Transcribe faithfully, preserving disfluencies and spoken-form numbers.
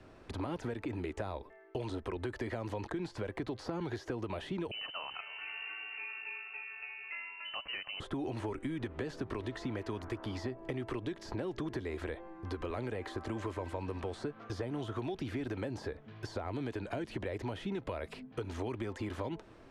Het maatwerk in metaal. Onze producten gaan van kunstwerken tot samengestelde machine toe om voor u de beste productiemethode te kiezen en uw product snel toe te leveren. De belangrijkste troeven van Van den Bossche zijn onze gemotiveerde mensen, samen met een uitgebreid machinepark. Een voorbeeld hiervan